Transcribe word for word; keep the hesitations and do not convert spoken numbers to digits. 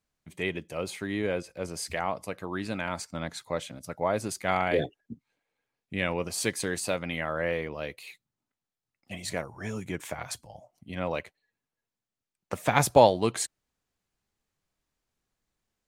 data does for you as as a scout, it's like a reason to ask the next question. It's like, why is this guy, yeah. you know, with a six or a seven E R A, like, and he's got a really good fastball, you know, like the fastball looks